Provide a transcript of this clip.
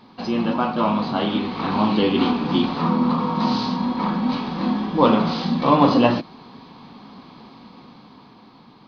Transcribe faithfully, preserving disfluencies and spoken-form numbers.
La siguiente parte vamos a ir al Monte Grimby. Bueno, vamos a la